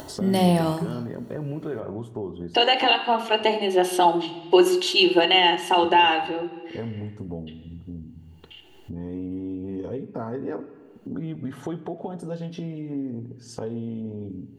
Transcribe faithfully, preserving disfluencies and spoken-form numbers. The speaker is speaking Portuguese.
sabe? Né, é, é muito legal, é gostoso isso. Toda aquela confraternização positiva, né? Saudável. É muito bom. E aí tá, e, e foi pouco antes da gente sair